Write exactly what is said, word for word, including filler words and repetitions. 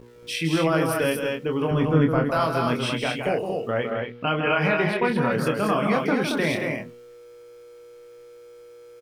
she realized that there was only thirty-five thousand, like she got cold, right? And I, and I had to explain to her, I said, no, no, you have to understand.